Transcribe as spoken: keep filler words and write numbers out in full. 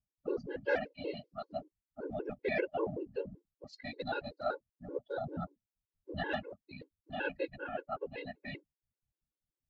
तो उसने चढ़ के मतलब वो जो पेड़ था वो उसके किनारे था, नहर होती है, नहर के किनारे था, तो कहीं ना कहीं